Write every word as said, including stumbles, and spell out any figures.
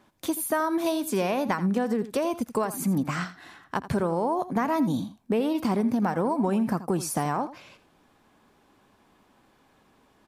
키썸 헤이지의 남겨둘게 듣고 왔습니다. 앞으로 나란히 매일 다른 테마로 모임 갖고 있어요.